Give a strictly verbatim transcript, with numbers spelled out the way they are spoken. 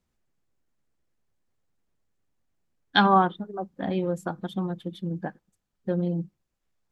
اه عشان ما ت- ايوه صح، عشان ما تشوفش من تحت. تمام.